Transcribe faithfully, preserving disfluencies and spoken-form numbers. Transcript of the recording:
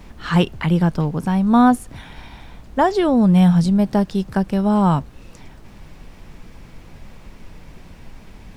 はい、ありがとうございます。ラジオをね始めたきっかけは